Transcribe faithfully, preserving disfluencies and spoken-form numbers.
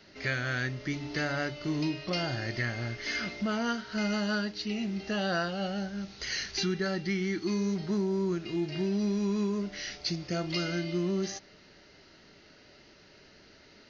Kan pintaku pada Maha Cinta, sudah diubun-ubun cinta mengus